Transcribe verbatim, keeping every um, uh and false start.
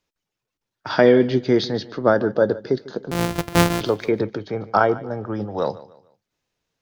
Higher education is provided by the Pitt Community College located between Iden and Greenville.